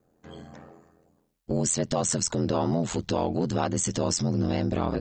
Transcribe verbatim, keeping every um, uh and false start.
U Svetosavskom domu u Futogu dvadeset osmog novembra ove